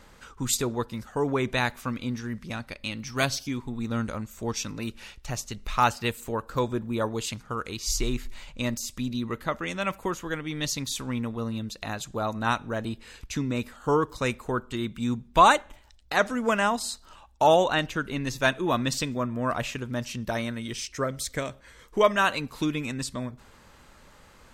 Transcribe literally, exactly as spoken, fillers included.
who's still working her way back from injury. Bianca Andreescu, who we learned unfortunately tested positive for COVID. We are wishing her a safe and speedy recovery. And then, of course, we're going to be missing Serena Williams as well, not ready to make her clay court debut. But everyone else all entered in this event. Ooh, I'm missing one more. I should have mentioned Diana Yastremska, who I'm not including in this moment.